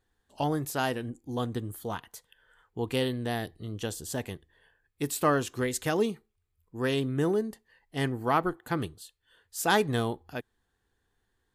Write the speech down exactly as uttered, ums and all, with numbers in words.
all inside a London flat. We'll get in that in just a second. It stars Grace Kelly, Ray Milland, and Robert Cummings. Side note, uh,